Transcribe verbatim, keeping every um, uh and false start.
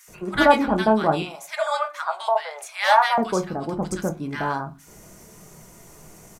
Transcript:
인프라비 담당관이 새로운 방법을 제안할 것이라고 덧붙였습니다.